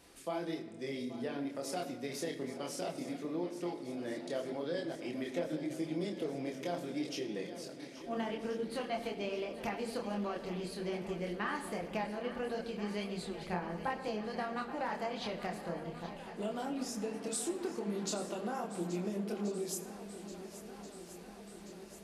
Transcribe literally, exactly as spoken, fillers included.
fare degli anni passati, dei secoli passati di prodotto in chiave moderna. Il mercato di riferimento è un mercato di eccellenza. Una riproduzione fedele che ha visto coinvolti gli studenti del master che hanno riprodotto i disegni sul calco, partendo da un'accurata ricerca storica. L'analisi del tessuto è cominciata a Napoli, mentre lo